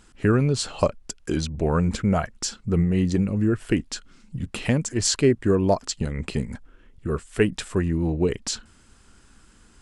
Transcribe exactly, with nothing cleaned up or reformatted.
Here in this hut is born tonight the maiden of your fate. You can't escape your lot, young king. Your fate for you will wait.